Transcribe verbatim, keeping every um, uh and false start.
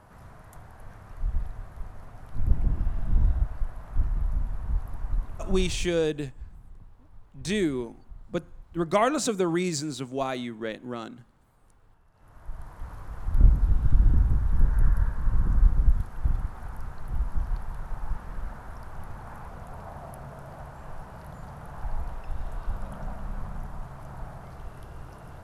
We should do, but regardless of the reasons of why you run,